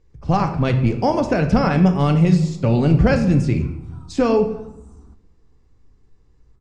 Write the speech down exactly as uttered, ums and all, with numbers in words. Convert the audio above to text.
Clock might be almost out of time on his stolen presidency. So